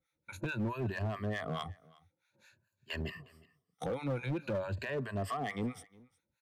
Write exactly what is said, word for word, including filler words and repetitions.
en fed måde, det her med at jamen, prøve noget nyt og skabe en erfaring inden